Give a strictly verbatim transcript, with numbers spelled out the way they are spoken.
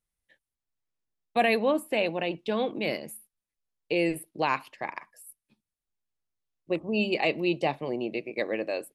But I will say what I don't miss is laugh tracks. Like we, I, we definitely needed to get rid of those.